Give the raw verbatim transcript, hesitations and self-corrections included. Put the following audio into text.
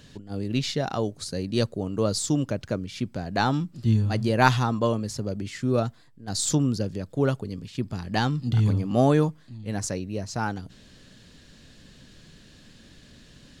kunawilisha au kusaidia kuondoa sumu katika mishipa ya damu, Dio. majeraha ambayo yamesababishwa na sumu za vyakula kwenye mishipa ya damu na kwenye moyo, mm. inasaidia sana.